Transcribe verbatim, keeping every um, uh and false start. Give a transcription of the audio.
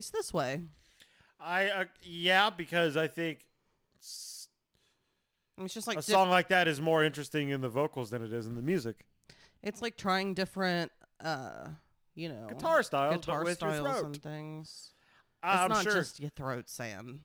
It's this way. I uh, yeah, because I think it's, it's just like a diff- song like that is more interesting in the vocals than it is in the music. It's like trying different, uh, you know, guitar styles, guitar but with styles your throat. And things. Uh, it's I'm not sure. just your throat, Sam.